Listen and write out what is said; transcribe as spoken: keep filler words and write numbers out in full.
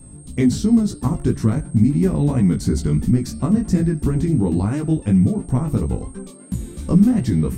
Ensuma's OptiTrack media alignment system makes unattended printing reliable and more profitable. Imagine the